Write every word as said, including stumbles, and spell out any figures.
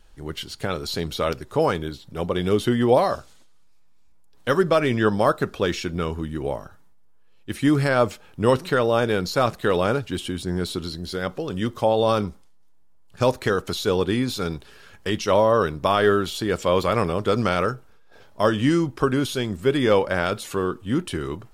which is kind of the same side of the coin, is nobody knows who you are. Everybody in your marketplace should know who you are. If you have North Carolina and South Carolina, just using this as an example, and you call on healthcare facilities and H R and buyers, C F Os, I don't know, doesn't matter. Are you producing video ads for YouTube